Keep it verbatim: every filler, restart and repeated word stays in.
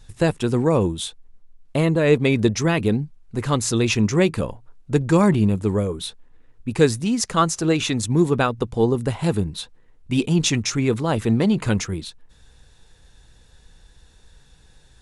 theft of the rose. And I have made the dragon, the constellation Draco, the guardian of the rose, because these constellations move about the pole of the heavens, the ancient tree of life in many countries,